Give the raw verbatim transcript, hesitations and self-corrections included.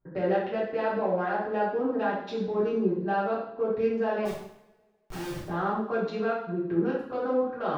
हॉटेलांतल्या त्या बोवाळाक लागून रातची बरी न्हीद लागप कठीण जालें आनी सामको जिवाक विटूनच कलो उठलो हांव.